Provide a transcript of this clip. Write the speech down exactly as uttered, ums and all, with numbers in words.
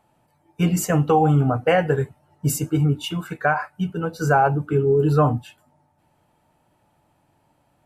Ele sentou em uma pedra e se permitiu ficar hipnotizado pelo horizonte.